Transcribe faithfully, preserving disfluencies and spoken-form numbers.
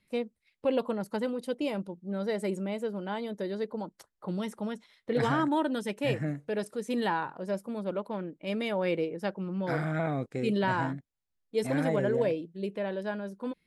que pues lo conozco hace mucho tiempo, no sé, seis meses, un año, entonces yo soy como, ¿cómo es? ¿Cómo es? Pero digo, ah, Ajá, amor, no sé qué, ajá. pero es que sin la A, o sea, es como solo con M o R, o sea, como amor, Ah, ok, sin la A. ajá. Y es como si Ah, fuera ya, el ya. güey, literal, o sea, no es como